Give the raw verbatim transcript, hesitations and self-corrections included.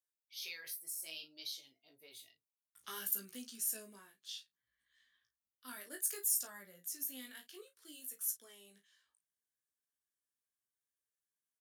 shares the same mission and vision. Awesome. Thank you so much. All right, let's get started. Suzanne, uh, can you please explain